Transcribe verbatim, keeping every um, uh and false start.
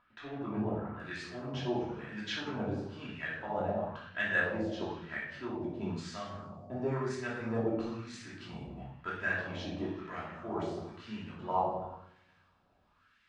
told the miller that his own children and the children of his king had fallen out, and that his children had killed the king's son, and there was nothing that would please the king but that he should get the brown horse of the king of Lala.